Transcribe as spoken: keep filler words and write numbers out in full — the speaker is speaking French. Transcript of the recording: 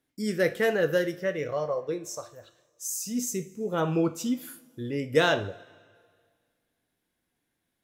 إذا كان ذلك لغرض صحيح. Si c'est pour un motif légal.